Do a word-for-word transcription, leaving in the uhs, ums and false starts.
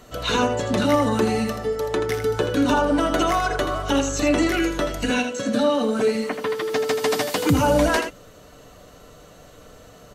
হাত ধরে ভাবনা তোর আসছে দিন রাত ধরে ভাল লাগে